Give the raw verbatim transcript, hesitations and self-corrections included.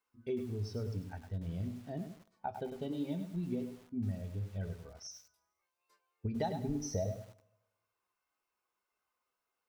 eight will thirteen at ten A M and after ten A M we get mega error for us. With that being said,